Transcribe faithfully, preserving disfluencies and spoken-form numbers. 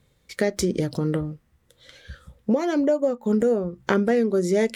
kati ya kondoo. Mwana mdogo wa kondoo ambaye ngozi yake